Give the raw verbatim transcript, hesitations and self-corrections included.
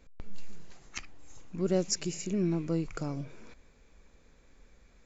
бурятский фильм на байкал